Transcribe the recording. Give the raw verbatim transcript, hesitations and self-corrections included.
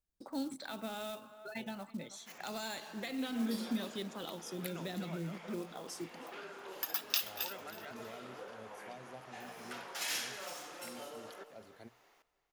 Zukunft, aber leider noch nicht. Aber wenn, dann würde ich mir auf jeden Fall auch so 'ne Wärmebildung aussuchen. Ja, also ich bin dir ehrlich, äh, zwei Sachen sind für mich ziemlich wichtig. Also kann